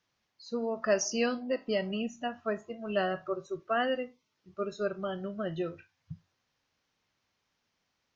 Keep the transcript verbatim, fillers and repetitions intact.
Su vocación de pianista fue estimulada por su padre y por su hermano mayor.